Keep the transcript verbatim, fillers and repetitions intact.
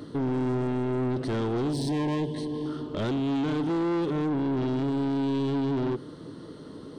عنك وزرك الذي أنت